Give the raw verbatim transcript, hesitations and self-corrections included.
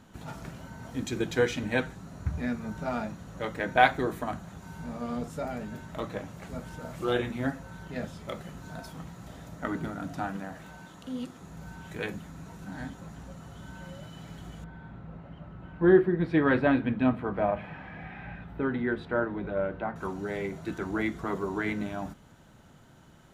Into the tush and hip? And the thigh. Okay, back or front? Uh, side. Okay. Left side. Right in here? Yes. Okay, that's fine. How are we doing on time there? Eight. Good. All right. Radiofrequency Rising has been done for about thirty years. Started with uh, Doctor Ray. Did the Ray probe or Ray nail.